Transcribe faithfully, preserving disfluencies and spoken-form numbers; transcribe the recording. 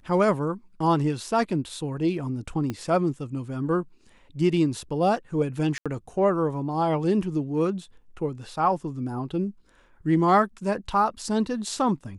However, on his second sortie on the twenty-seventh of November, Gideon Spilett, who had ventured a quarter of a mile into the woods toward the south of the mountain, remarked that Top scented something